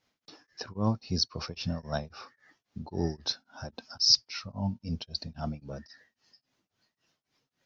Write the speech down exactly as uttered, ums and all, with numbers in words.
Throughout his professional life, Gould had a strong interest in hummingbirds.